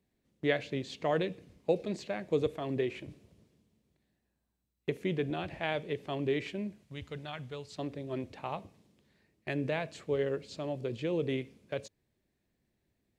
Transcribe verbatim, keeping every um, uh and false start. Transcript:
we actually started, OpenStack was a foundation. If we did not have a foundation, we could not build something on top. And that's where some of the agility, that's